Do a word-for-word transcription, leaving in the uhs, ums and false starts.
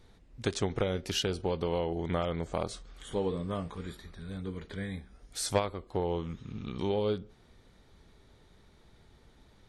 da ćemo preneti šest bodova u narednu fazu. Slobodan dan koristite, da je dobar trening? Svakako, ovo